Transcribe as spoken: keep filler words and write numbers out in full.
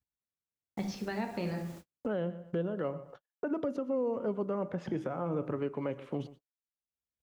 Acho que vale a pena. É, bem legal. Mas depois eu vou, eu vou dar uma pesquisada pra ver como é que funciona.